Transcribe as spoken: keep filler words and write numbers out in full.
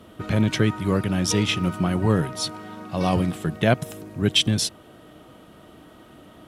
to penetrate the organization of my words, allowing for depth, richness,